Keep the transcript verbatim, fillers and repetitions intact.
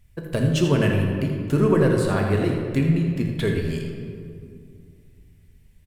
தஞ்சுவன நீட்டி திருவளர் சாயலை திண்ணி திற்றழியே.